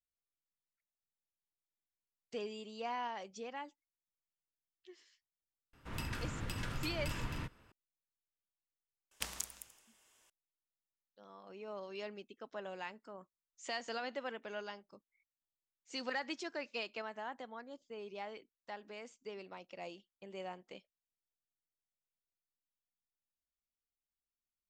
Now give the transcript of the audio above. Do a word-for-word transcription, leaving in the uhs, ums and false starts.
Te diría Gerald. Es, sí es. No, obvio, obvio, el mítico pelo blanco. O sea, solamente por el pelo blanco. Si hubieras dicho que, que, que mataba demonios, te diría de- tal vez Devil May Cry, el de Dante.